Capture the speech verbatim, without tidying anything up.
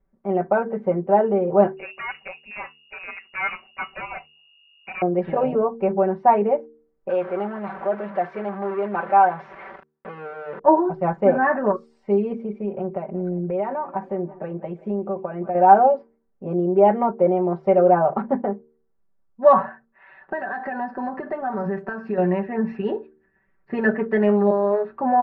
en la parte central de, bueno, donde yo vivo, que es Buenos Aires, eh, tenemos las cuatro estaciones muy bien marcadas. Eh, oh, o sea, hace, claro. Sí, sí, sí, en, en verano hacen treinta y cinco, cuarenta grados y en invierno tenemos cero grados. Wow. Bueno, acá no es como que tengamos estaciones en sí, sino que tenemos como